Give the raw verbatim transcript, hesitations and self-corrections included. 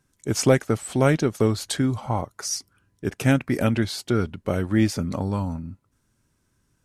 It's like the flight of those two hawks. It can't be understood by reason alone.